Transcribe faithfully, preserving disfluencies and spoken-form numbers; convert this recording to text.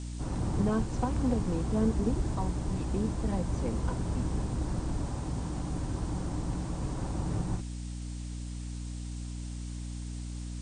Nach zweihundert Metern links auf die B dreizehn abbiegen.